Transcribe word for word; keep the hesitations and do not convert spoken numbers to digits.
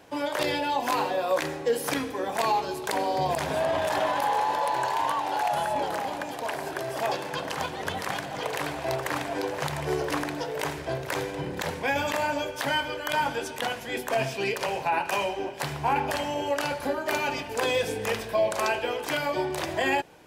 In Ohio is super hot as balls. Well, I love traveling around this country, especially Ohio. I own a karate place, it's called my dojo. And